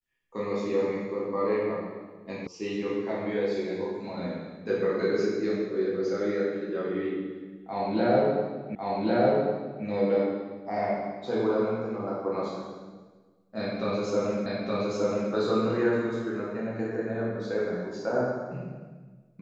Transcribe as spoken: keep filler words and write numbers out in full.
conocí a mi actual pareja. Entonces sí, yo cambio eso y dejo como de, de perder ese tiempo y dejo esa vida que ya viví a un lado, no la, ah, seguramente no la conozca. Entonces también, entonces también pues son riesgos que uno tiene que tener, no sé, me gusta